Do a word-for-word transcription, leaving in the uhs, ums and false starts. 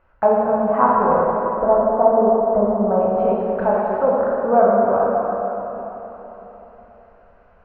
I was unhappy with it, but I decided that he might take the cut of silver, whoever he was.